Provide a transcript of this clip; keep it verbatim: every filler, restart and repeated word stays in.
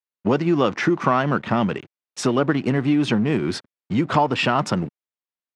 Whether you love true crime or comedy, celebrity interviews or news, you call the shots on